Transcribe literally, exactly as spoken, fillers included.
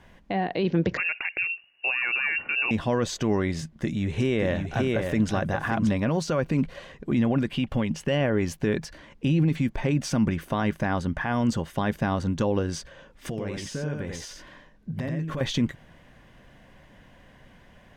uh, even because... horror stories that you hear, that you hear of, of things like that happening. And also I think, you know, one of the key points there is that even if you've paid somebody five thousand pounds or five thousand dollars for a service, then the question